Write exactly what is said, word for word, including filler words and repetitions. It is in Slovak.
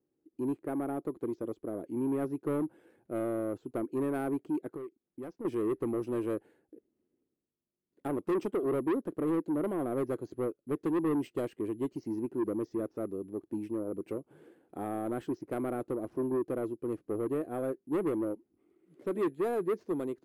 iných kamarátov, ktorí sa rozpráva iným jazykom, uh, sú tam iné návyky, ako jasné, že je to možné, že áno, ten, čo to urobil, tak pre neho je to normálna vec, ako si povedal, veď to nebolo nič ťažké, že deti si zvykli do mesiaca, do dvoch týždňov, alebo čo, a našli si kamarátov a fungujú teraz úplne v pohode, ale neviem, no. Vtedy je detstvo, má niekto